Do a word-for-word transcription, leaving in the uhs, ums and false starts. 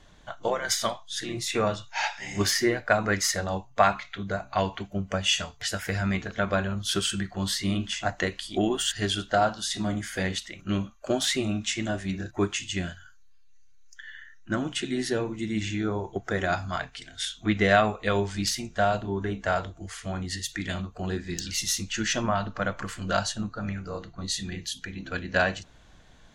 A oração silenciosa. Você acaba de selar o pacto da autocompaixão. Esta ferramenta trabalha no seu subconsciente até que os resultados se manifestem no consciente e na vida cotidiana. Não utilize ao dirigir ou operar máquinas. O ideal é ouvir sentado ou deitado com fones, respirando com leveza. E se sentiu chamado para aprofundar-se no caminho do autoconhecimento e espiritualidade,